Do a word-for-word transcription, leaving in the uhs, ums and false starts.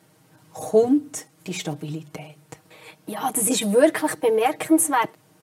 kommt die Stabilität. Ja, das ist wirklich bemerkenswert.